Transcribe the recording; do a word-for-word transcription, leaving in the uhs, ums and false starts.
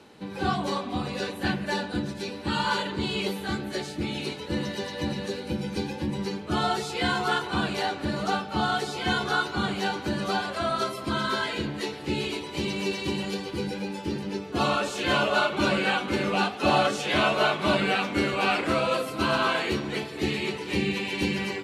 Koło moje zagradoczki harni sące świty. Posiała moja była, posiała moja była rozmaite kwity. Posiała moja była, posiała moja była rozmaite kwity.